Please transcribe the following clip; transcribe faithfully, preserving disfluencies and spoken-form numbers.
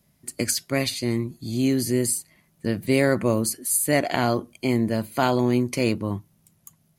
This expression uses the variables set out in the following table.